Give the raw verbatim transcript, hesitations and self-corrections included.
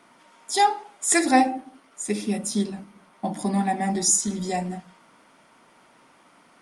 Tiens, c'est vrai! s'écria-t-il, en prenant la main de Silviane.